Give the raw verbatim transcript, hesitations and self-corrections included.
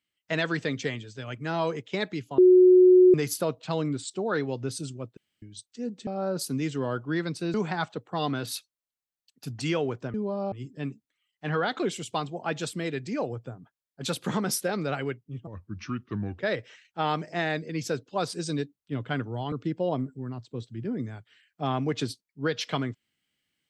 and everything changes. They're like, no, it can't be fun. And they start telling the story. Well, this is what the Jews did to us, and these are our grievances. You have to promise to deal with them. And and Heraclius responds, well, I just made a deal with them. I just promised them that I would, you know, I would treat them okay. Um, and and he says, plus, isn't it, you know, kind of wrong for people? I'm, we're not supposed to be doing that, um, which is rich coming